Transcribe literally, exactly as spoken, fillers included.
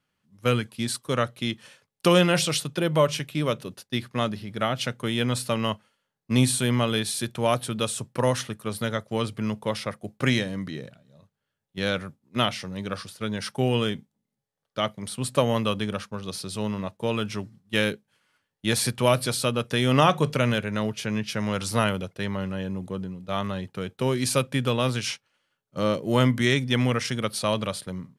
veliki iskorak i to je nešto što treba očekivati od tih mladih igrača koji jednostavno nisu imali situaciju da su prošli kroz nekakvu ozbiljnu košarku prije N B A-a. Jel? Jer, znaš, ono, igraš u srednjoj školi, takvom sustavu, onda odigraš možda sezonu na koledžu, gdje je situacija sada te i onako treneri nauče ničemu jer znaju da te imaju na jednu godinu dana i to je to. I sad ti dolaziš uh, u N B A gdje moraš igrati sa odraslim